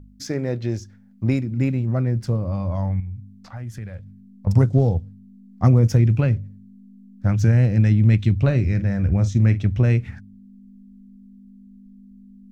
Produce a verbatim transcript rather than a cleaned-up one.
sitting there just leading, leading, running into a, um, how you say that? A brick wall. I'm going to tell you to play. You know what I'm saying? And then you make your play. And then once you make your play,